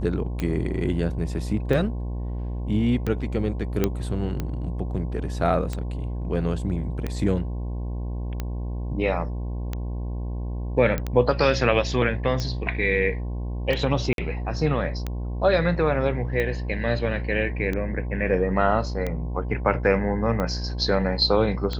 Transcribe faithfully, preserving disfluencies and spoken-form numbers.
de lo que ellas necesitan y prácticamente creo que son un, un poco interesadas aquí. Bueno, es mi impresión. Ya. Bueno, bota todo eso a la basura entonces, porque eso no sirve, así no es. Obviamente van a haber mujeres que más van a querer que el hombre genere de más en cualquier parte del mundo, no es excepción a eso, incluso